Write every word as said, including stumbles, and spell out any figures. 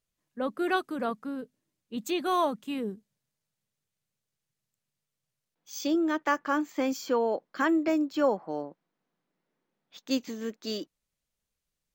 ろくろくろく いちごきゅう。新型感染症関連情報。引き続き